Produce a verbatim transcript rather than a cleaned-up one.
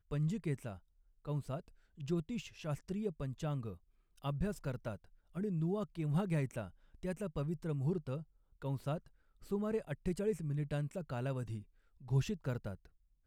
पंजिकेचा कंसात ज्योतिषशास्त्रीय पंचांग अभ्यास करतात आणि नुआ केव्हा घ्यायचा त्याचा पवित्र मुहूर्त कंसात सुमारे अठ्ठेचाळीस मिनिटांचा कालावधी घोषित करतात.